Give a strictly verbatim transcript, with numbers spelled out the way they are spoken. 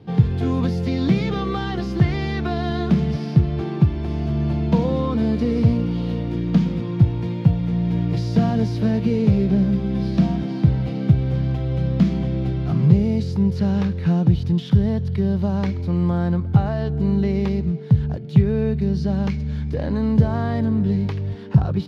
Du bist die Liebe meines Lebens. Ohne dich ist alles vergebens. Am nächsten Tag habe ich den Schritt gewagt und meinem alten Leben Adieu gesagt, denn in deinem Blick habe ich